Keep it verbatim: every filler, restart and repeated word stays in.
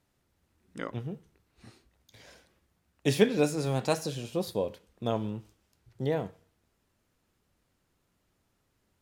Ja. Mhm. Ich finde, das ist ein fantastisches Schlusswort. Ähm, ja.